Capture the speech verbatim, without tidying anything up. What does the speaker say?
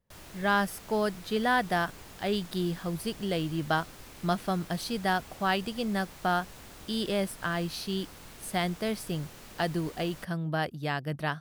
ꯔꯥꯖꯀꯣꯠ ꯖꯤꯂꯥꯗ ꯑꯩꯒꯤ ꯍꯧꯖꯤꯛ ꯂꯩꯔꯤꯕ ꯃꯐꯝ ꯑꯁꯤꯗ ꯈ꯭ꯋꯥꯏꯗꯒꯤ ꯅꯛꯄ ꯏ ꯑꯦꯁ ꯑꯥꯏ ꯁꯤ ꯁꯦꯟꯇꯔꯁꯤꯡ ꯑꯗꯨ ꯑꯩ ꯈꯪꯕ ꯌꯥꯒꯗ꯭ꯔꯥ?